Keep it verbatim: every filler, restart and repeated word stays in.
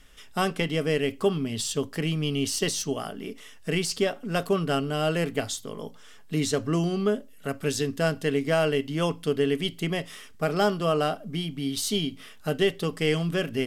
anche di avere commesso crimini sessuali. Rischia la condanna all'ergastolo. Lisa Bloom, rappresentante legale di otto delle vittime, parlando alla B B C, ha detto che è un verdetto